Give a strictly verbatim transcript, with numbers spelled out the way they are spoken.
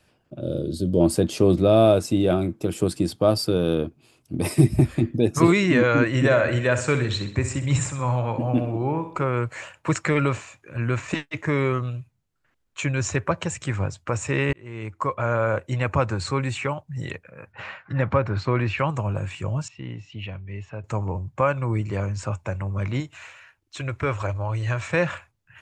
Euh, c'est bon, cette chose-là, s'il y a un- quelque chose qui se passe, euh, ben, ben, c'est Oui, fini. euh, il y a, il y a ce léger pessimisme en, en haut que, puisque le, f- le fait que tu ne sais pas qu'est-ce qui va se passer et co- euh, il n'y a pas de solution. Il, euh, il n'y a pas de solution dans l'avion si, si jamais ça tombe en panne ou il y a une sorte d'anomalie. Tu ne peux vraiment rien faire.